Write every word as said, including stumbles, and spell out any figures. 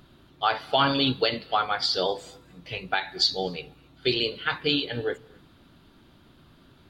I finally went by myself and came back this morning, feeling happy and refreshed.